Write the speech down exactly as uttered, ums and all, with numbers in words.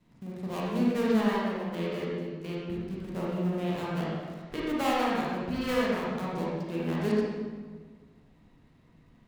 Muito bom. Lindo já tem tipo de numerada. Tudo bom, não. Piano, não. Não bom. Obrigado.